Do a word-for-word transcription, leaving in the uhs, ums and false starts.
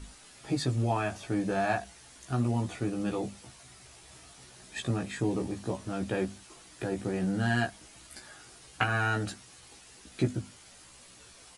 piece of wire through there and the one through the middle, just to make sure that we've got no de debris in there, and give the